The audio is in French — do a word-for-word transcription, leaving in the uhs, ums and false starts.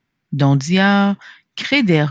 Dandia, Creder